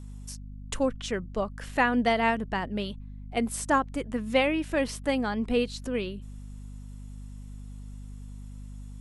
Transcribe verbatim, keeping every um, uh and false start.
torture book found that out about me and stopped it the very first thing on page three.